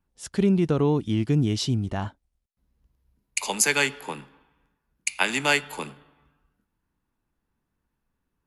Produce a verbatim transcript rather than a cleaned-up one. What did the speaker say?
스크린 리더로 읽은 예시입니다. 검색 아이콘, 알림 아이콘.